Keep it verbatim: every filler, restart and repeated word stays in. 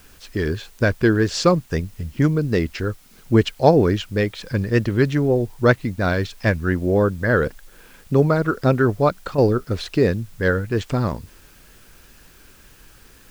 is that there is something in human nature which always makes an individual recognize and reward merit, no matter under what color of skin merit is found.